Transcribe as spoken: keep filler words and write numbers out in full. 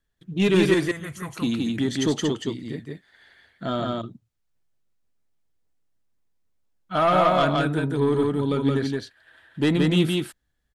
Bir özelliği çok iyi, bir çok çok çok iyiydi. Aa, aa anladım, doğru, doğru olabilir. Benim, Benim bir